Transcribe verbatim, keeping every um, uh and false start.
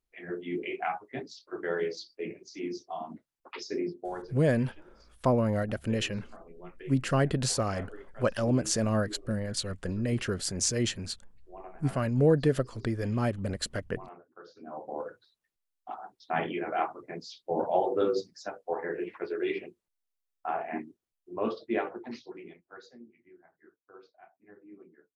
interview eight applicants for various vacancies on the city's boards. When, following our definition, we tried to decide what elements in our experience are of the nature of sensations, we find more difficulty than might have been expected. On the personnel board. Uh, tonight you have applicants for all of those except for heritage preservation. Uh, and most of the applicants will be in person. You do have your first interview and your